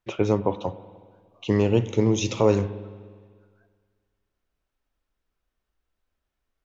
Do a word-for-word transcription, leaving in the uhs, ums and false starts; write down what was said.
très important, qui mérite que nous y travaillions.